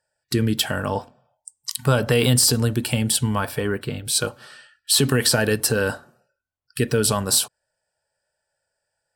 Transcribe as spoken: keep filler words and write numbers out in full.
Doom Eternal. But they instantly became some of my favorite games. So super excited to get those on the Switch.